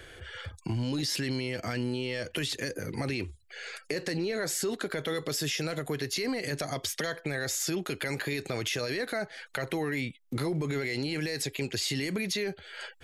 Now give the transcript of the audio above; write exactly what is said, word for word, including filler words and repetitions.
мыслями, а не... То есть, э, смотри, это не рассылка, которая посвящена какой-то теме, это абстрактная рассылка конкретного человека, который, грубо говоря, не является каким-то селебрити,